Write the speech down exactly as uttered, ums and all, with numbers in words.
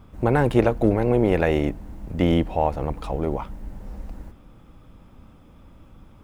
มานั่งคิดแล้วกูแม่งไม่มีอะไรดีพอสำหรับเขาเลยวะ